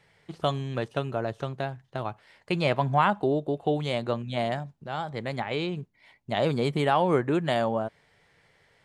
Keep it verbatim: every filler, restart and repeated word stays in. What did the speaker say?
Cái sân mà sân gọi là sân ta ta gọi cái nhà văn hóa của của khu nhà gần nhà á. Đó thì nó nhảy nhảy nhảy thi đấu rồi đứa nào